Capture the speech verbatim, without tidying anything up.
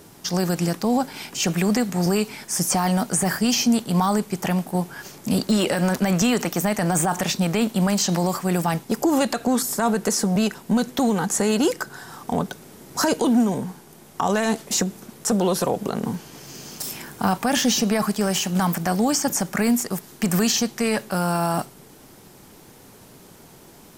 Важливо для того, щоб люди були соціально захищені і мали підтримку і надію, такі, знаєте, на завтрашній день і менше було хвилювань. Яку ви таку ставите собі мету на цей рік? От, хай одну, але щоб це було зроблено. Перше, що б я хотіла, щоб нам вдалося, це принцип підвищити е,